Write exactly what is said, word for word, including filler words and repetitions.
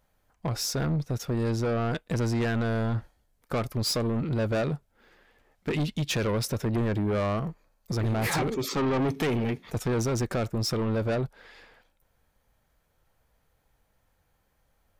Azt hiszem, tehát hogy ez, a, ez az ilyen uh, Cartoon Saloon level, így, így se rossz, tehát hogy gyönyörű a, az animáció. Cartoon Saloon, ami tényleg. Tehát hogy ez az egy Cartoon Saloon level.